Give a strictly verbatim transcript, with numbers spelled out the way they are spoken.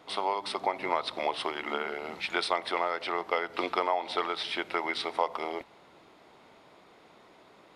Să vă rog să continuați cu măsurile și de sancționarea celor care încă n-au înțeles ce trebuie să facă.